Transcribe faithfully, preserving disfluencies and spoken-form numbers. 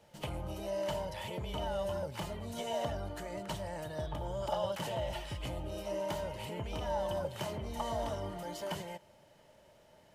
Hear me out, hear me out, yeah. 괜찮아 뭐 어때? Hear me out, hear me out, hear me out.